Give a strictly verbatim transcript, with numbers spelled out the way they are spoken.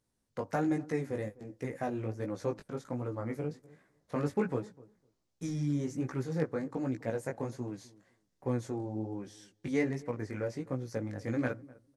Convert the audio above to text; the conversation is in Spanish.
totalmente diferente a los de nosotros, como los mamíferos, son los pulpos. Y s- incluso se pueden comunicar hasta con sus, con sus pieles, por decirlo así, con sus terminaciones